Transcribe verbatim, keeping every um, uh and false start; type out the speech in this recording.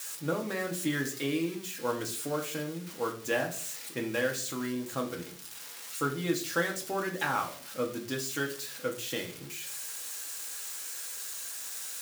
No man fears age or misfortune or death in their serene company, for he is transported out of the district of change.